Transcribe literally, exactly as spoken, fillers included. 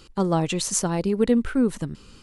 A larger society would improve them.